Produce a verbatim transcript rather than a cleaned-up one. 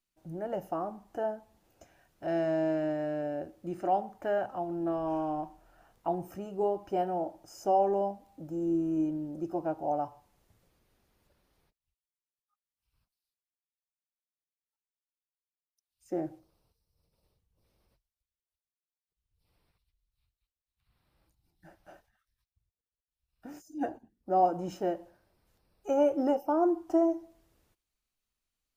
Un elefante eh, di fronte a un, a un frigo pieno solo di, di Coca-Cola. Sì, no, dice elefante.